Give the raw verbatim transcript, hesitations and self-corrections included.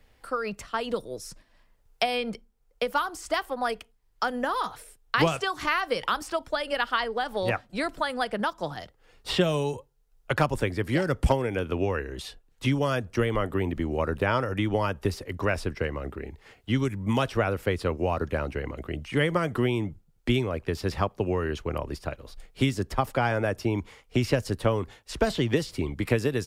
Curry titles. And if I'm Steph, I'm like, enough. I well, still have it. I'm still playing at a high level. Yeah. You're playing like a knucklehead. So a couple things. If you're yeah. an opponent of the Warriors, do you want Draymond Green to be watered down, or do you want this aggressive Draymond Green? You would much rather face a watered-down Draymond Green. Draymond Green being like this has helped the Warriors win all these titles. He's a tough guy on that team. He sets a tone, especially this team, because it is